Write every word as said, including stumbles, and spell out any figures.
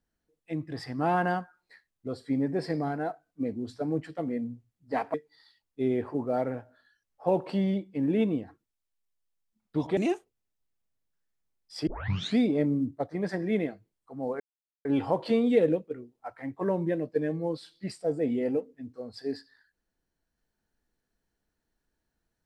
entre semana, los fines de semana, me gusta mucho también ya eh, jugar hockey en línea. ¿Tú qué? ¿Línea? Sí, sí, en patines en línea, como el hockey en hielo, pero acá en Colombia no tenemos pistas de hielo, entonces